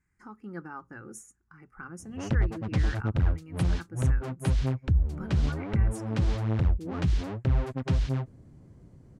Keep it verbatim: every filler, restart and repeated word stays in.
talking about those, I promise and assure you here, upcoming in some episodes. But I want to ask you, what